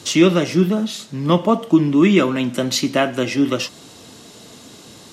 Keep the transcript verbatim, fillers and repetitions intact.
L'acció de Judes no pot conduir a una intensitat de Judes.